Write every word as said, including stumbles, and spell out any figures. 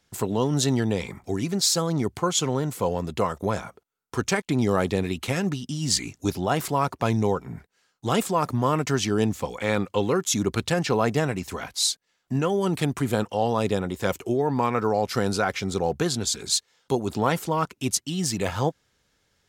for loans in your name or even selling your personal info on the dark web. Protecting your identity can be easy with LifeLock by Norton. LifeLock monitors your info and alerts you to potential identity threats. No one can prevent all identity theft or monitor all transactions at all businesses, but with LifeLock, it's easy to help.